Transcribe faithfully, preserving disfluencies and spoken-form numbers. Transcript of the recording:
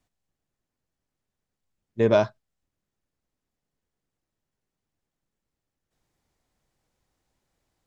ليه بقى؟